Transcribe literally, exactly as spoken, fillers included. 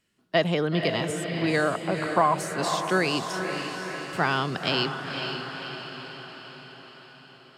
At Haley McGinnis, we're across the street from a